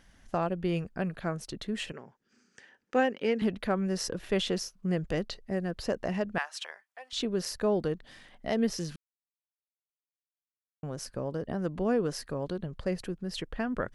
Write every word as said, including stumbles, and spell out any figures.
thought of being unconstitutional. But in had come this officious limpet and upset the headmaster, and she was scolded, and Missus was scolded, and the boy was scolded and placed with Mister Pembroke.